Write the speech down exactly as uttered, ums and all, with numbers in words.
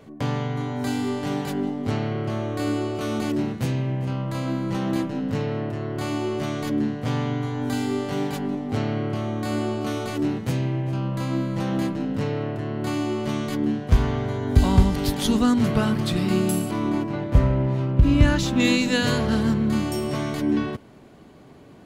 Odczuwam bardziej jaśniej dam.